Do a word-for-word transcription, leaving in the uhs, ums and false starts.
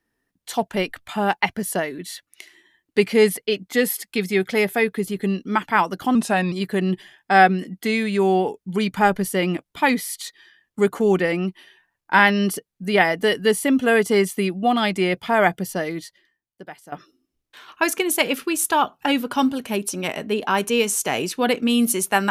topic per episode, because it just gives you a clear focus. You can map out the content, you can um, do your repurposing post recording, and yeah, the, the simpler it is, the one idea per episode, the better. I was going to say, if we start overcomplicating it at the idea stage, what it means is then